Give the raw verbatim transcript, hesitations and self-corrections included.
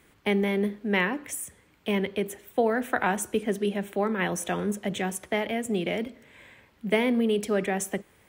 and then max, and it's four for us because we have four milestones. Adjust that as needed. Then we need to address the